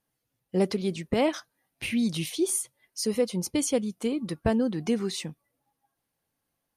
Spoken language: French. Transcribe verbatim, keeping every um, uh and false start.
L'atelier du père, puis du fils, se fait une spécialité de panneaux de dévotion.